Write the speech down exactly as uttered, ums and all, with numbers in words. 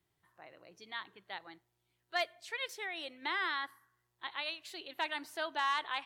by the way. Did not get that one. But Trinitarian math, I, I actually, in fact, I'm so bad, I